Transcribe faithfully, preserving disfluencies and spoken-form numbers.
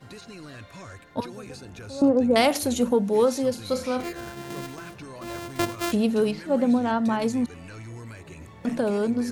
um universo de robôs e as pessoas falam possível, isso vai demorar mais uns cinquenta anos.